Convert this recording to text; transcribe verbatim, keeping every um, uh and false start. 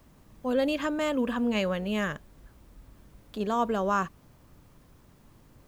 โอ๊ยแล้วนี่ถ้าแม่รู้ทำไงวะเนี่ยกี่รอบแล้ววะ